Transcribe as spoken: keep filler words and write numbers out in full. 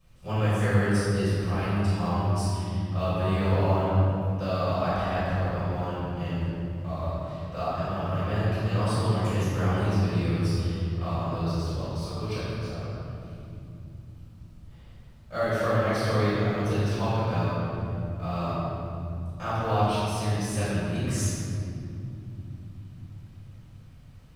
One of my favorites is Brian Tong's uh, video on the iPad Pro M one and uh, the M one iMac, and also Marques Brownlee's videos uh, on those as well. So go check those out. Alright, for our next story, I want to talk about uh, Apple Watch Series seven leaks.